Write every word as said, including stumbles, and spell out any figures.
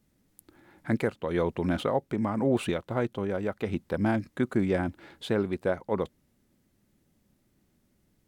Hän kertoi joutuneensa oppimaan uusia taitoja ja kehittämään kykyjään selvitä odottamista